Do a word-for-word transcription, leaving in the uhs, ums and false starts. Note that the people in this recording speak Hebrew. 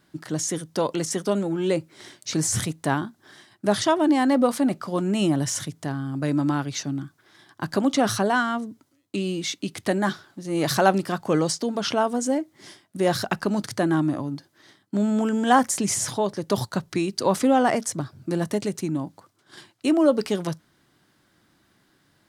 לסרטון, לסרטון מעולה של סחיטה, ועכשיו אני אענה באופן עקרוני על הסחיטה ביממה הראשונה. הכמות של החלב היא, היא קטנה, זה, החלב נקרא קולוסטרום בשלב הזה, והכמות קטנה מאוד. מומלץ לסחוט לתוך כפית, או אפילו על האצבע, ולתת לתינוק. אם הוא לא בקרבת